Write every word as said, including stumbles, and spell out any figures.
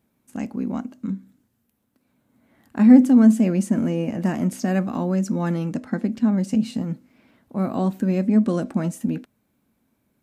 like we want them. I heard someone say recently that instead of always wanting the perfect conversation or all three of your bullet points to be